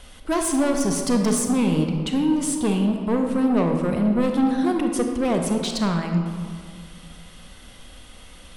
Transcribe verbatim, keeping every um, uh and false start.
Graciosa stood dismayed, turning the skein over and over and breaking hundreds of threads each time.